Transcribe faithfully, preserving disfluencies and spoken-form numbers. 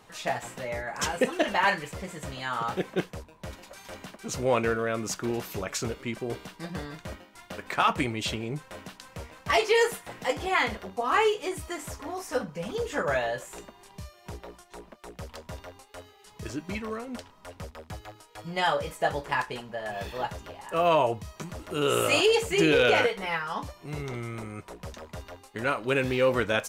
chest there. Uh, something about him just pisses me off. Just wandering around the school, flexing at people. Mm-hmm. The copy machine. I just, again, why is this school so dangerous? Is it beat a run? No, it's double tapping the, the lefty app. Oh, ugh. See? See, Duh. You get it now. Mm. You're not winning me over, that's